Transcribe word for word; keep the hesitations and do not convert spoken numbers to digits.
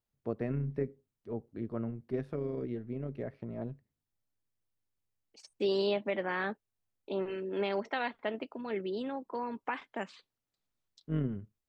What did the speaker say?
potente o- y con un queso y el vino queda genial. Sí, es verdad. Em, me gusta bastante como el vino con pastas. Mm.